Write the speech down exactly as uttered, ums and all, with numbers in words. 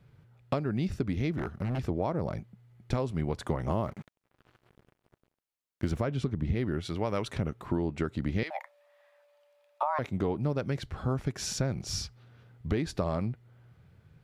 underneath the behavior, underneath the waterline, tells me what's going on. Because if I just look at behavior, it says, wow, that was kind of cruel, jerky behavior. Or I can go, no, that makes perfect sense based on